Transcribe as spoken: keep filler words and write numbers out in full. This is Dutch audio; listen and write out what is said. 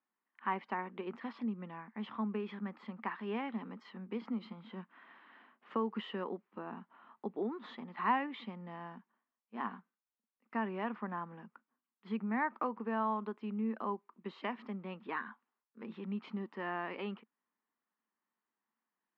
Hij heeft daar de interesse niet meer naar. Hij is gewoon bezig met zijn carrière en met zijn business. En ze focussen op, uh, op ons en het huis. En uh, ja, carrière voornamelijk. Dus ik merk ook wel dat hij nu ook beseft en denkt, ja, weet je, niets nut. Uh, één keer